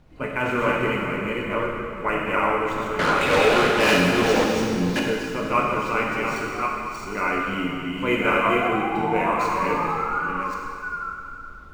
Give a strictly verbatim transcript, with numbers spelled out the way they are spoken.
Like as you're like getting eliminated, that would wipe out or something like that. There's some Doctor Scientist guy, he played that game to the